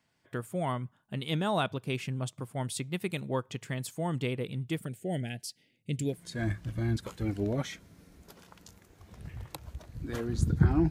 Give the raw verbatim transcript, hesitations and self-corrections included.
form, an M L application must perform significant work to transform data in different formats into a... So the van's got to have a wash. There is the panel.